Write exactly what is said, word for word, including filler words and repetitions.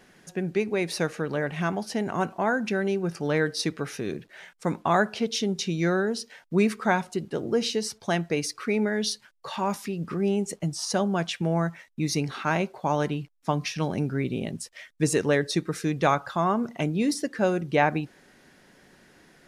It's been big wave surfer Laird Hamilton on our journey with Laird Superfood. From our kitchen to yours, we've crafted delicious plant-based creamers, coffee, greens, and so much more using high-quality functional ingredients. Visit laird superfood dot com and use the code Gabby.